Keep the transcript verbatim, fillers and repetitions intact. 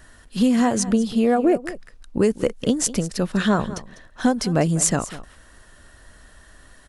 He has been here a week, with the instinct of a hound, hunting by himself.